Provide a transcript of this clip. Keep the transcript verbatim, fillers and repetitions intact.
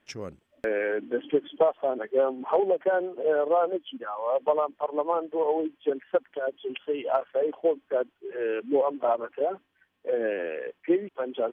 چۆن دەستێک سپاسانەکەم هەوڵەکان ڕانەکی داوە بەڵام پەرلەمان بۆ ئەوەی جەلسە بکات جەلسەی ئاسایی خۆ بکات بۆ ئەم بابەتە پێوی پەنجا